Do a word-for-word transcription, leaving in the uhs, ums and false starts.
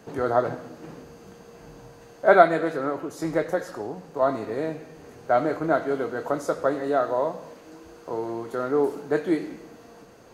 ပြောထားတယ်အဲ့ဒါနဲ့ပဲကျွန်တော်အခု single text ကိုတွားနေတယ်ဒါမဲ့ခုနပြောလို့ပဲ concept ပိုင်းအရာကောဟိုကျွန်တော်တို့လက်တွေ့